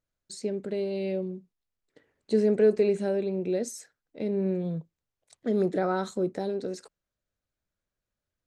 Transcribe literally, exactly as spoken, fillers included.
Siempre, yo siempre he utilizado el inglés en, en mi trabajo y tal, entonces